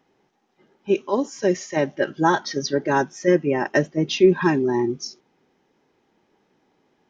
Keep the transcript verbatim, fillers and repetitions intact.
He also said that Vlachs regard Serbia as their true homeland.